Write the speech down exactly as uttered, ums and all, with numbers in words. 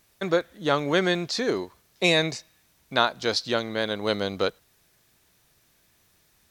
but young women too. And not just young men and women, but